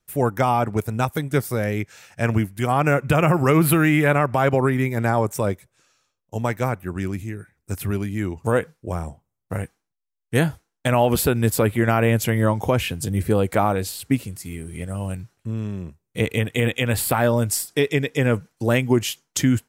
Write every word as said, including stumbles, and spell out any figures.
for God with nothing to say, and we've done our, done our rosary and our Bible reading, and now it's like, oh my God, you're really here. That's really you. Right. Wow. Right. Yeah. And all of a sudden it's like you're not answering your own questions, and you feel like God is speaking to you, you know, and mm. in, in in a silence, in in a language too